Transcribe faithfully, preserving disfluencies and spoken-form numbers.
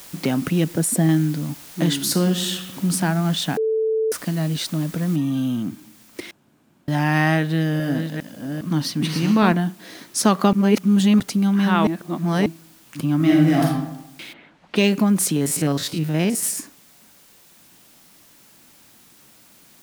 O tempo ia passando, hum. as pessoas começaram a achar, se calhar isto não é para mim, se calhar uh, nós temos que ir embora. Só que ao meio de tinham medo dele. Tinham medo dele. O que é que acontecia se ele estivesse